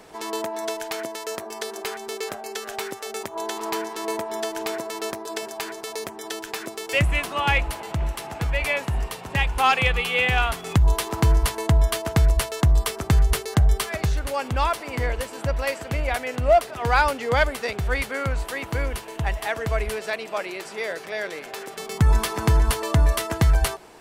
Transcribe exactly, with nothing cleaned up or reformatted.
This is like the biggest tech party of the year. Why should one not be here? This is the place to be. I mean, look around you, everything. Free booze, free food, and everybody who is anybody is here, clearly.